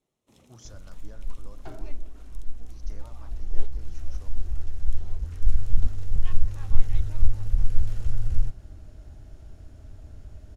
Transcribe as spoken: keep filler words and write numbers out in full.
Usa labial color púrpura y lleva maquillaje en sus ojos.